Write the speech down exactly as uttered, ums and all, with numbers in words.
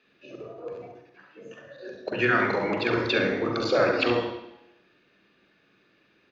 kugira ngo mujye murya imbuto zacyo